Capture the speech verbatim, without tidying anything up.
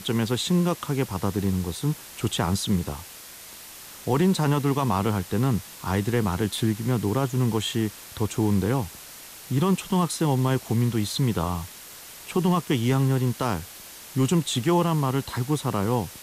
관점에서 심각하게 받아들이는 것은 좋지 않습니다. 어린 자녀들과 말을 할 때는 아이들의 말을 즐기며 놀아주는 것이 더 좋은데요. 이런 초등학생 엄마의 고민도 있습니다. 초등학교 이 학년인 딸, 요즘 지겨워란 말을 달고 살아요.